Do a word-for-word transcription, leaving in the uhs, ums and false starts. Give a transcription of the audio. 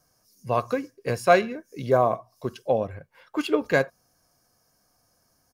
वाक़ई ऐसा ही है या कुछ और है? कुछ लोग कहते